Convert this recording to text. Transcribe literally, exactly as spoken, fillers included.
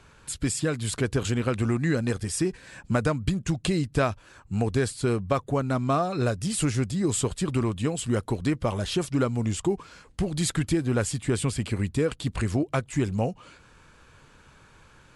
spéciale du secrétaire général de l'ONU en R D C, Madame Bintou Keïta. Modeste Bakwanama l'a dit ce jeudi au sortir de l'audience lui accordée par la chef de la MONUSCO pour discuter de la situation sécuritaire qui prévaut actuellement.